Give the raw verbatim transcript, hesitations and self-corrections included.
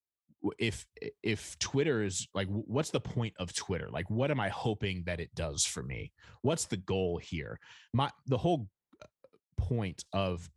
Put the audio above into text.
if if Twitter is like, what's the point of Twitter? Like, what am I hoping that it does for me? What's the goal here? My the whole point of